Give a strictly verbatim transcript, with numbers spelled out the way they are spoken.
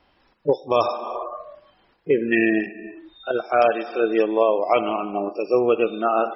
عقبة ابن الحارث رضي الله عنه أنه تزوج ابنة